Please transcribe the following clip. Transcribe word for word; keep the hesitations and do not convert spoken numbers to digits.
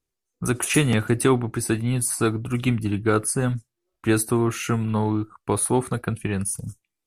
В заключение я хотел бы присоединиться к другим делегациям, приветствовавшим новых послов на Конференции.